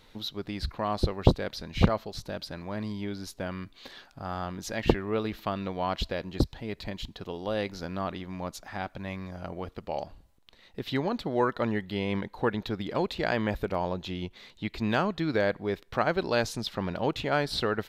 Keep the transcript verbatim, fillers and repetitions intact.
with these crossover steps and shuffle steps, and when he uses them, um, it's actually really fun to watch that and just pay attention to the legs and not even what's happening uh, with the ball. If you want to work on your game according to the O T I methodology, you can now do that with private lessons from an O T I certified